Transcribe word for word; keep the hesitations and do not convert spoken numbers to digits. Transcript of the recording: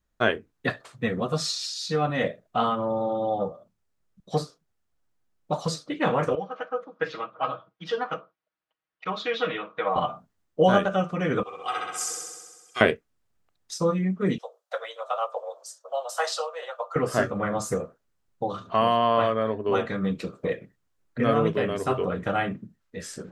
はい。いや、ね、私はね、あのー個まあ、個人的には割と大型から取ってしまった。あの、一応なんか、教習所によっては、大はい。型から取れるところがあるんです。はい。そういう風に取ってもいいのかなと思うんですけど、まあ、まあ最初はね、やっぱ苦労すはい。ると思いますよ。大型のバああ、イク、なるほど。バイクの免許って。車みたなるほど、いにさっとはなるほど。いかないんですよ